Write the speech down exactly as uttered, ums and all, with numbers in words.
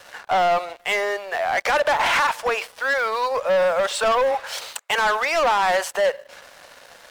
Um, and I got about halfway through uh, or so, and I realized that